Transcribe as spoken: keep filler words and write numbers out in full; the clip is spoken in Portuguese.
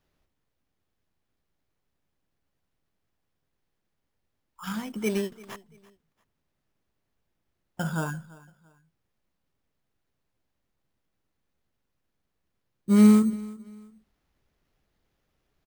Ai, que delícia. Aham. Hum.